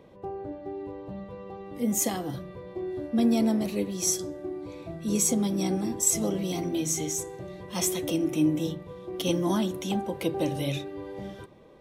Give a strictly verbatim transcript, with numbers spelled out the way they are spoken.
Pensaba, mañana me reviso, y ese mañana se volvían meses, hasta que entendí que no hay tiempo que perder.